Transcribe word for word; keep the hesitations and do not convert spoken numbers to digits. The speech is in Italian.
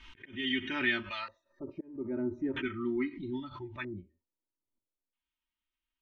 di aiutare Abbas facendo garanzia per lui in una compagnia.